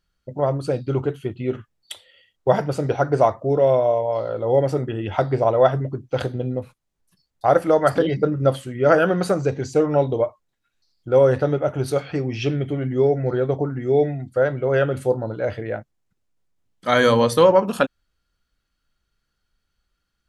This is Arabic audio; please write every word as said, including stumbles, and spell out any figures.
ممكن واحد مثلا يديله كتف يطير. واحد مثلا بيحجز على الكوره، لو هو مثلا بيحجز على واحد ممكن تتاخد منه. عارف، لو محتاج صحيح. يهتم بنفسه يعمل مثلا زي كريستيانو رونالدو بقى، اللي هو يهتم باكل صحي والجيم طول اليوم ورياضه كل يوم، فاهم؟ اللي هو يعمل فورمه من الاخر يعني. ايوه، بس هو برضه